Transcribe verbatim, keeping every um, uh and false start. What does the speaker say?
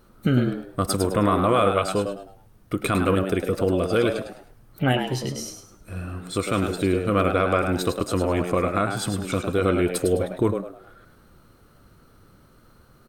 Mm. Att så fort någon annan värvar så då kan de inte riktigt hålla sig liksom. Nej, precis. Så kändes det ju, jag menar det här värvningsstoppet som var inför den här säsongen, känns att det höll ju två veckor.